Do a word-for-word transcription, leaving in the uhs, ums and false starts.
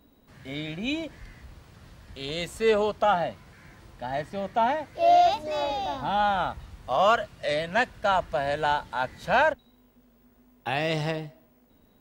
एड़ी ए से होता है। कैसे होता है? ए से। हाँ, और ऐनक का पहला अक्षर ऐ है।